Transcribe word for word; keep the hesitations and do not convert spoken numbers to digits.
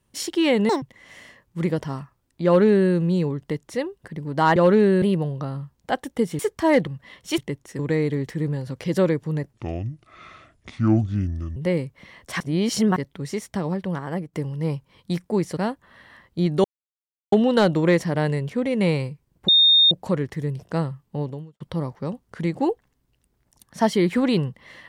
시기에는 우리가 다 여름이 올 때쯤, 그리고 날 여름이 뭔가 따뜻해질 시스타의 돔 씻을 때쯤 노래를 들으면서 계절을 보냈던 기억이 있는데, 이십만 대 또 시스타가 활동을 안 하기 때문에 잊고 있어가 이 너, 너무나 노래 잘하는 효린의 보컬을 들으니까 어, 너무 좋더라고요. 그리고 사실 효린